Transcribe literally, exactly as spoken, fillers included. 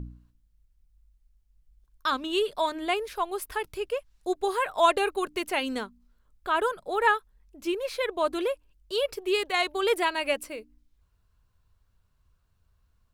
আমি এই অনলাইন সংস্থার থেকে উপহার অর্ডার করতে চাই না কারণ ওরা জিনিসের বদলে ইঁট দিয়ে দেয় বলে জানা গেছে।